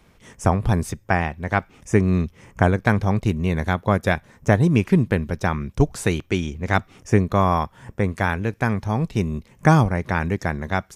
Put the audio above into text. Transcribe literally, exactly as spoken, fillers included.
สองพันสิบแปดนะครับซึ่งการเลือกตั้งท้องถิ่นเนี่ยนะครับก็จะจัดให้มีขึ้นเป็นประจำทุกสี่ปีนะครับซึ่งก็เป็นการเลือกตั้งท้องถิ่นเก้ารายการด้วยกันนะครับ